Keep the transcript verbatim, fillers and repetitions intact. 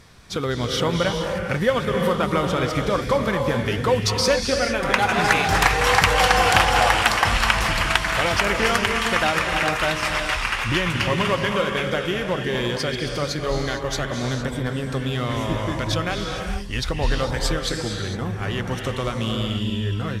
Solo vemos sombra. Recibamos con un fuerte aplauso al escritor, conferenciante y coach Sergio Fernández. Hola Sergio, ¿qué tal? ¿Cómo estás? Bien, pues muy contento de tenerte aquí porque ya sabes que esto ha sido una cosa como un empecinamiento mío personal y es como que los deseos se cumplen, ¿no? Ahí he puesto toda mi... ¿no?